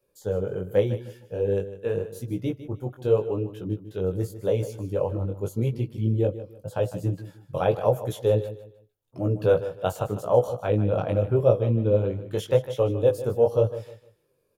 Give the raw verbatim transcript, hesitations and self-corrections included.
äh, Whey äh, äh, C B D-Produkte und mit äh, This Place haben wir auch noch eine Kosmetiklinie. Das heißt, wir sind breit aufgestellt. Und äh, das hat uns auch eine, eine Hörerin äh, gesteckt, schon letzte Woche.